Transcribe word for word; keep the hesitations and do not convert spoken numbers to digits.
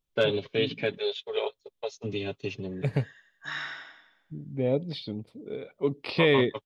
Deine Fähigkeit in der Schule aufzupassen, die hatte ich nämlich. Ja, das stimmt. Äh, Okay,